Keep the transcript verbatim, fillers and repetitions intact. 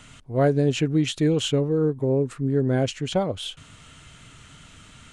Why then should we steal silver or gold from your master's house?